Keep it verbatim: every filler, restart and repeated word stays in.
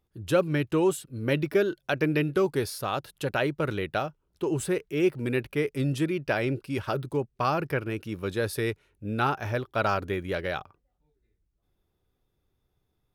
جب میٹوس میڈیکل اٹینڈنٹوں کے ساتھ چٹائی پر لیٹا تو اسے ایک منٹ کے انجری ٹائم کی حد کو پار کرنے کی وجہ سے نااہل قرار دے دیا گیا۔